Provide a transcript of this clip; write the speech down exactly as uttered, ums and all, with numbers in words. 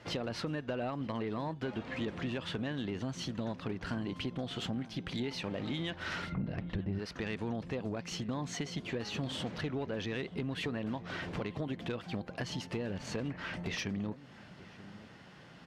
Tire la sonnette d'alarme dans les Landes. Depuis plusieurs semaines, les incidents entre les trains et les piétons se sont multipliés sur la ligne. Actes désespérés volontaires ou accidents, ces situations sont très lourdes à gérer émotionnellement pour les conducteurs qui ont assisté à la scène. Les cheminots